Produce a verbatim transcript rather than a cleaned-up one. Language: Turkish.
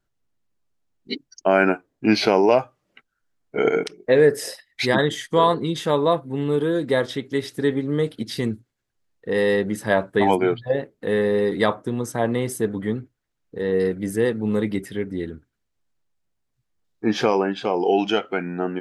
Aynen. İnşallah. Ee, Evet, işte yani şu an inşallah bunları gerçekleştirebilmek için e, biz hayattayızdır çabalıyoruz. ve e, yaptığımız her neyse bugün e, bize bunları getirir diyelim. İnşallah inşallah olacak, ben inanıyorum.